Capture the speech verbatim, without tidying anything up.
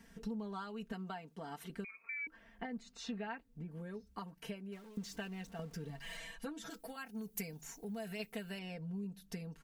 pelo Malawi e também pela África, antes de chegar, digo eu, ao Quénia, onde está nesta altura. Vamos recuar no tempo. Uma década é muito tempo.